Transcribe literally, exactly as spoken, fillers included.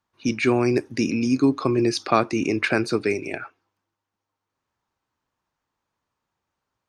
He joined the illegal Communist Party in Transylvania.